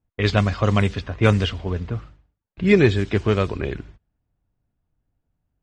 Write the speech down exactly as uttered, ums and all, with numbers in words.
Es la mejor manifestación de su juventud. ¿Quién es el que juega con él?